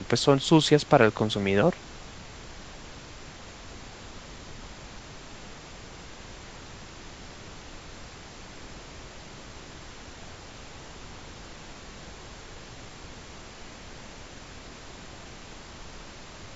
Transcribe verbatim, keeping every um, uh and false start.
pues son sucias para el consumidor.